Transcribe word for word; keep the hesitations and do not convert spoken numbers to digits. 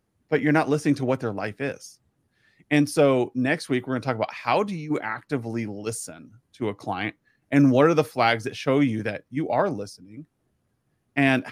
but you're not listening to what their life is. And so next week, we're going to talk about how do you actively listen to a client and what are the flags that show you that you are listening, and